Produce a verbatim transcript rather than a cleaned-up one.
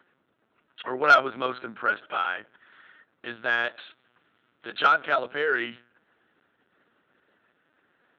or what I was most impressed by, is that that John Calipari